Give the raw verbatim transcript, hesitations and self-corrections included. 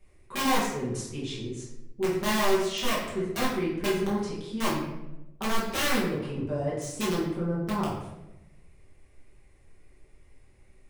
Grassland species, with valves shot with every prismatic hue, are down-looking birds seen from above.